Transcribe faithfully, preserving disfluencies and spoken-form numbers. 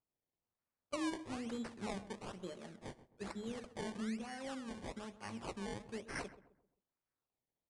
Independent medical surveillance revealed the Hungarian National Bank military activity.